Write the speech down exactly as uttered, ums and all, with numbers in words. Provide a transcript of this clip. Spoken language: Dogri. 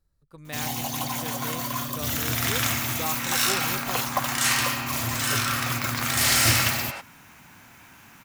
मैथ टीचर ने कमरे च दाखल होने पर